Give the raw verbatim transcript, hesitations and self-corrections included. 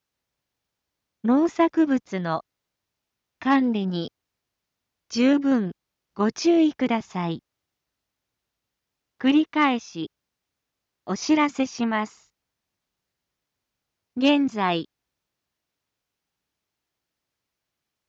農作物の管理に十分ご注意ください。繰り返しお知らせします。現在